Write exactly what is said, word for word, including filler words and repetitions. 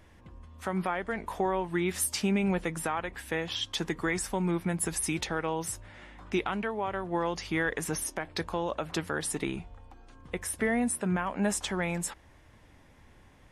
From vibrant coral reefs teeming with exotic fish to the graceful movements of sea turtles, the underwater world here is a spectacle of diversity. Experience the mountainous terrains